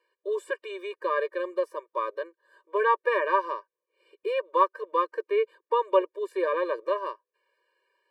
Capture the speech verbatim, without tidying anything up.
उस टीवी कार्यक्रम दा संपादन बड़ा भैड़ा हा। एह् बक्ख-बक्ख ते भंबल भूसे आह्ला लगदा हा।